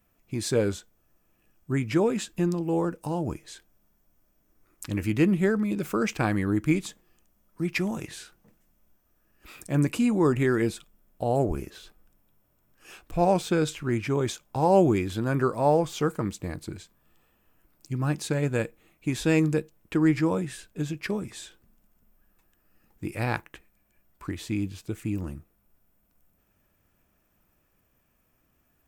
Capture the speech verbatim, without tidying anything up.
he says, "Rejoice in the Lord always." And if you didn't hear me the first time, he repeats, rejoice. And the key word here is always. Paul says to rejoice always and under all circumstances. You might say that he's saying that to rejoice is a choice. The act precedes the feeling.